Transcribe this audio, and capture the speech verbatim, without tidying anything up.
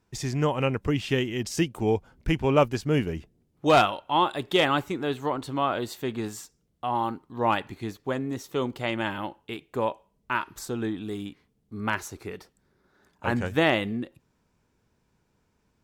this is not an unappreciated sequel. People love this movie. Well, I, again, I think those Rotten Tomatoes figures aren't right, because when this film came out, it got absolutely massacred. And okay. then